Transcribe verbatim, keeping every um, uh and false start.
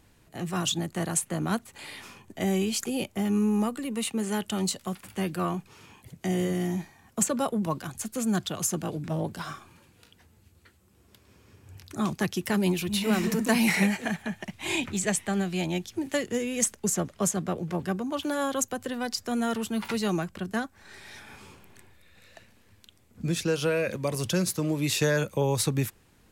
ważny teraz temat. Jeśli moglibyśmy zacząć od tego, osoba uboga. Co to znaczy osoba uboga? O, taki kamień rzuciłam tutaj i zastanowienie. Kim to jest osoba, osoba uboga? Bo można rozpatrywać to na różnych poziomach, prawda? Myślę, że bardzo często mówi się o osobie w